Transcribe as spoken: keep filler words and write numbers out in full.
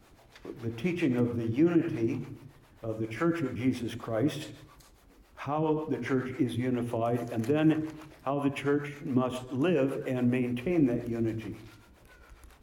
the teaching of the unity of the Church of Jesus Christ, how the church is unified, and then how the church must live and maintain that unity.